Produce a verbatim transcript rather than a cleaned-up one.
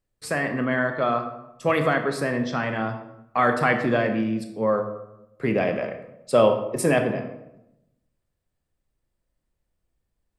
percent in America, twenty-five percent in China are type two diabetes or pre-diabetic. So it's an epidemic.